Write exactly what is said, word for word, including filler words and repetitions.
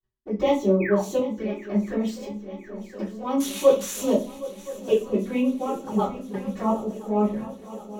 The desert was so big and thirsty. If one's foot slipped, it could bring one up like a drop of water.